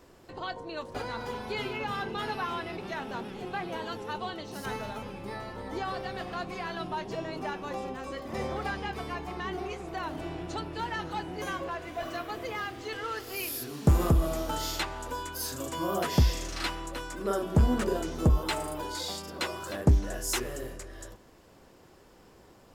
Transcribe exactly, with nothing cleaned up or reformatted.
پات میافتادم، گریه آرمانو بهانه میکردم، ولی الان توانشو ندارم. یه آدم قوی الان باید جلو این در وایسی نزدی. اون آدم قوی من نیستم، چون تو نخواستی من قوی باشم واسه یه همچین روزی. تو باش تو باش من موندم باش تا آخرین لحظه.